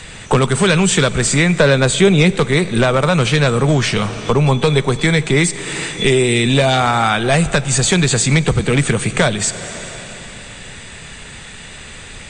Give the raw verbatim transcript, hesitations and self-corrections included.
con lo que fue el anuncio de la Presidenta de la Nación, y esto que la verdad nos llena de orgullo por un montón de cuestiones, que es eh, la, la estatización de yacimientos petrolíferos fiscales.